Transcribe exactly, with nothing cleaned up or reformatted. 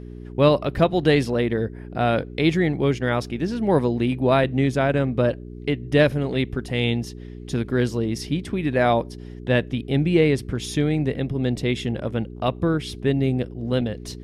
Well, a couple days later, uh, Adrian Wojnarowski, this is more of a league-wide news item, but it definitely pertains to the Grizzlies. He tweeted out that the N B A is pursuing the implementation of an upper spending limit